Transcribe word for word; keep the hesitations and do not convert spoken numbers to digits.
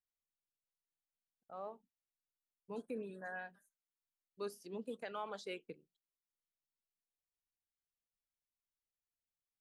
اه ممكن. آه، بصي ممكن كنوع مشاكل.